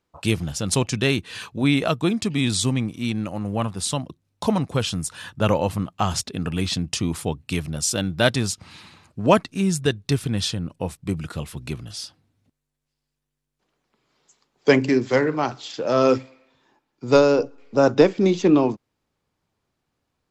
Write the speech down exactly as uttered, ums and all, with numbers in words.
forgiveness. And so today we are going to be zooming in on one of the some common questions that are often asked in relation to forgiveness, and that is, what is the definition of biblical forgiveness? Thank you very much. Uh, the the definition of